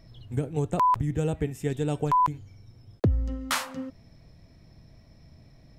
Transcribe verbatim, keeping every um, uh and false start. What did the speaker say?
Nggak ngotak, udahlah pensi aja lah aku anjing.